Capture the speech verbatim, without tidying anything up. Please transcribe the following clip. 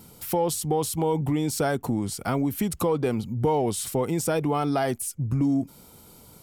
four small small green circles and we fit call them balls for inside one light blue